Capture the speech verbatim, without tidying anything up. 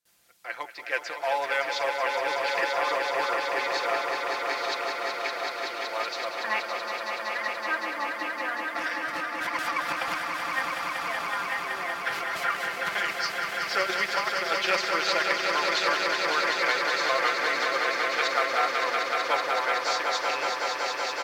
I hope to get to all of them. So far, so let's get out of order, please. Uh, there's a lot of stuff. I, I, I, I probably won't keep going. So as we talked about just for a second before we started recording, I saw those things, but I just got back from Focal Point sixteen.